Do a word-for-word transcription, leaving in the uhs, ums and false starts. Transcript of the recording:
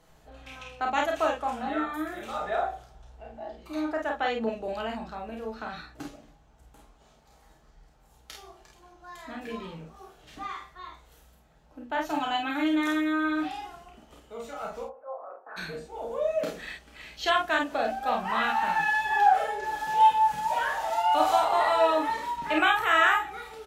ป๊าป๊าจะเปิดกล่องแล้วนะเนี่ยก็จะไปบ่งบ่งอะไรของเขาไม่รู้ค่ะนั่งดีๆลูกคุณป้าส่งอะไรมาให้นะชอบการเปิดกล่องมากค่ะโอ้โอ้โอ้เอ็มม่าคะ